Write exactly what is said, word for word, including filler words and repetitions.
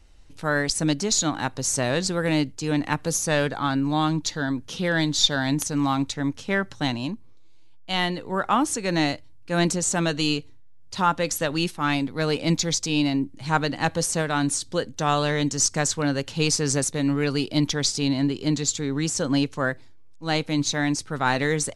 For some additional episodes, we're going to do an episode on long-term care insurance and long-term care planning. And we're also going to go into some of the topics that we find really interesting and have an episode on split dollar and discuss one of the cases that's been really interesting in the industry recently for life insurance providers